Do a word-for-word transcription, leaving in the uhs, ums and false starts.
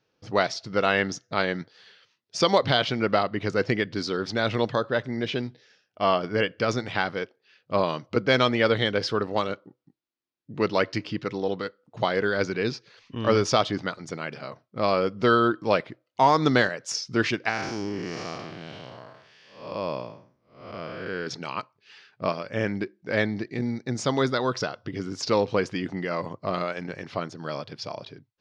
Northwest that I am I am somewhat passionate about because I think it deserves national park recognition. Uh, that it doesn't have it, um, but then on the other hand, I sort of want to would like to keep it a little bit quieter as it is. Mm. Are the Sawtooth Mountains in Idaho? Uh, they're like on the merits. There should uh, uh, it's not, uh, and and in in some ways that works out because it's still a place that you can go uh, and and find some relative solitude.